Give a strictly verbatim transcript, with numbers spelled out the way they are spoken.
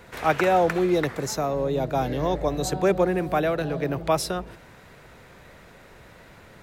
Ha quedado muy bien expresado hoy acá, ¿no? Cuando se puede poner en palabras lo que nos pasa.